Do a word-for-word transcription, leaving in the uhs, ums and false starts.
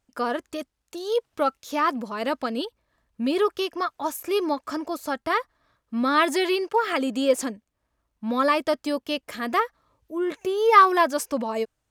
घर त्यति प्रख्यात भएर पनि मेरो केकमा असली मक्खनको सट्टा मार्जरिन पो हालिदिएछन्। मलाई त त्यो केक खाँदा उल्टी आउला जस्तो भयो।